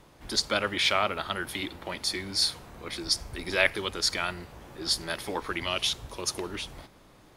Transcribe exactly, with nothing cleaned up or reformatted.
just about every shot at one hundred feet with point twos, which is exactly what this gun is meant for, pretty much, close quarters.